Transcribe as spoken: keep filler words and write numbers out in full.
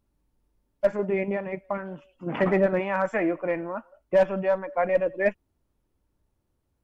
ત્યાં સુધી ઇન્ડિયન એક પણ સિટીઝન અહીંયા હશે યુક્રેનમાં ત્યાં સુધી અમે કાર્યરત રહેશું.